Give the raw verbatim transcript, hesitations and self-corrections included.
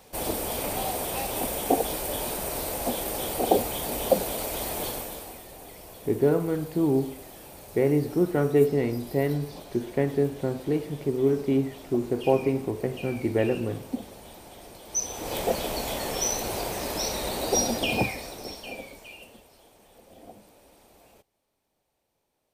The government too values good translation and intends to strengthen translation capabilities through supporting professional development.